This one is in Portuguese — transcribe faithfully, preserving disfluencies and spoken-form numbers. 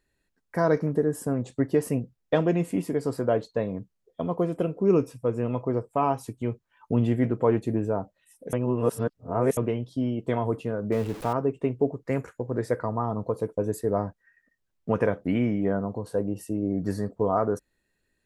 Cara, que interessante, porque assim, é um benefício que a sociedade tem. É uma coisa tranquila de se fazer, é uma coisa fácil que o, o indivíduo pode utilizar. Tem um- alguém que tem uma rotina bem agitada e que tem pouco tempo para poder se acalmar, não consegue fazer, sei lá, uma terapia, não consegue se desvincular